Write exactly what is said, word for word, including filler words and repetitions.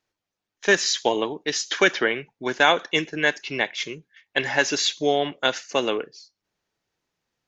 This swallow is twittering without internet connection and has a swarm of followers.